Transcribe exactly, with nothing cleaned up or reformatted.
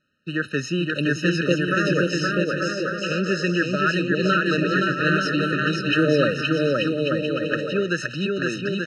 your physique your and your physical prowess. Changes in your body will not limit your capacity to deep joy. Joy. I feel this deeply.